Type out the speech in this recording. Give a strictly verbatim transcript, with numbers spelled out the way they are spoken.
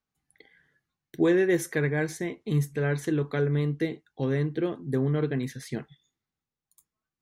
Puede descargarse e instalarse localmente o dentro de una organización.